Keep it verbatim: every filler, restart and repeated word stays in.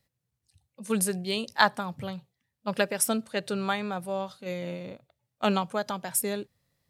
vous le dites bien, à temps plein. Donc, la personne pourrait tout de même avoir euh, un emploi à temps partiel